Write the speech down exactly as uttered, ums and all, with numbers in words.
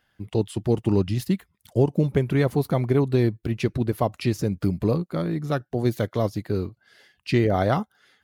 tot suportul logistic. Oricum, pentru ei a fost cam greu de priceput de fapt ce se întâmplă, ca exact povestea clasică ce e aia.